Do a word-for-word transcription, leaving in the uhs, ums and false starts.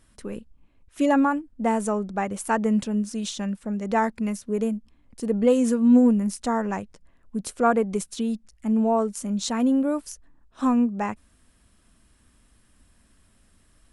way. Philammon, dazzled by the sudden transition from the darkness within to the blaze of moon and starlight, which flooded the street and walls and shining roofs, hung back.